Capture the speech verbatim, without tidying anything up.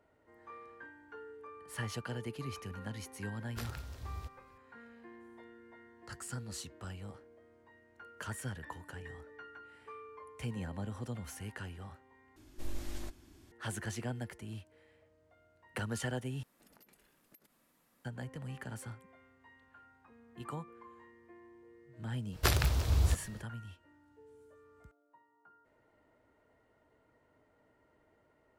最初からできる人になる必要はないよ。たくさんの失敗を、数ある後悔を、手に余るほどの不正解を、恥ずかしがんなくていい。がむしゃらでいい。泣いてもいいからさ、行こう。前に進むために。